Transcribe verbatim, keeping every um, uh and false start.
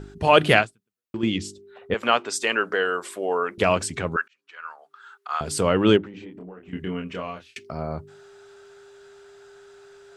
podcast at the least, if not the standard bearer for Galaxy coverage in general. Uh, so I really appreciate the work you're doing, Josh. Uh,